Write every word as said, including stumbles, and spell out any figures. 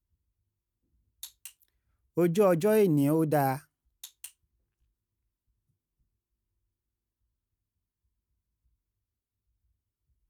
Ojú ọjọ́ èní ó dáa.